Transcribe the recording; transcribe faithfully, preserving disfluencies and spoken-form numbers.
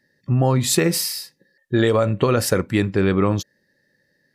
Moisés levantó la serpiente de bronce